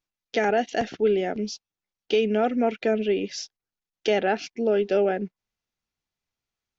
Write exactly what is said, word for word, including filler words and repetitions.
Gareth F Williams, Gaynor Morgan Rhys, Gerallt Lloyd Owen.